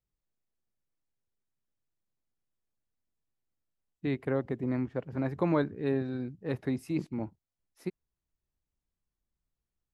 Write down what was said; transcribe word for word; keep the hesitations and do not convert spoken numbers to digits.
Sí, creo que tiene mucha razón. Así como el, el estoicismo. Sí,